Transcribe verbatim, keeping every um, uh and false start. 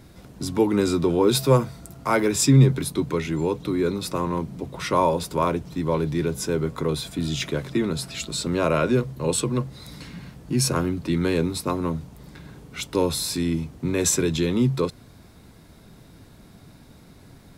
Zbog nezadovoljstva, agresivnije pristupa životu i jednostavno pokušava ostvariti i validirati sebe kroz fizičke aktivnosti, što sam ja radio osobno, i samim time jednostavno što si nesređeniji, to